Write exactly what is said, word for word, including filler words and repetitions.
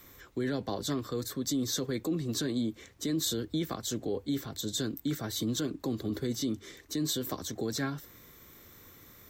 围绕保障和促进社会公平正义，坚持依法治国、依法执政、依法行政，共同推进，坚持法治国家。